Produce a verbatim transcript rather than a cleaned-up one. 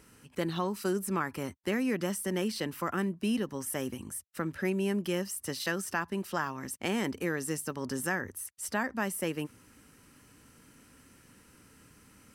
Then Whole Foods Market. They're your destination for unbeatable savings. From premium gifts to show-stopping flowers and irresistible desserts. Start by saving